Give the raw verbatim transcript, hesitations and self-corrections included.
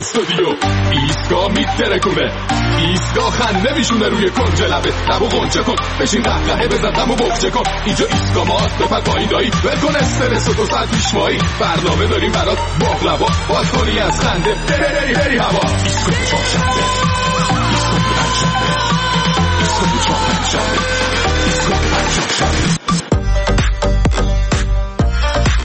استودیو ایستگاه میترکونه، ایستگاه خنده میشونه روی کنج لبه، لبو قنچه کن بشین قهقهه بزن دمو بخچه کن، اینجا ایستگاه ماست بپر پایین دایی ول کن استرس و دو ساعت پیش مایی، برنامه داریم برات باقلوا باز کنی از خنده بری بری هوا. ایستگاه چهارشنبه، ایستگاه پنجشنبه، ایستگاه چهارشنبه، ایستگاه پنجشنبه.